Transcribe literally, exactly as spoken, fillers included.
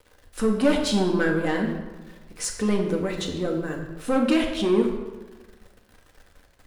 "Forget you, Marianne!" exclaimed the wretched young man. "Forget you!"